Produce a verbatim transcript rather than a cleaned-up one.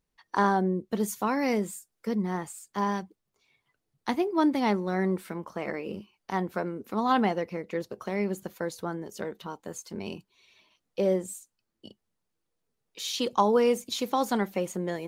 Um, but as far as goodness, uh, I think one thing I learned from Clary and from, from a lot of my other characters, but Clary was the first one that sort of taught this to me, is she always, she falls on her face a million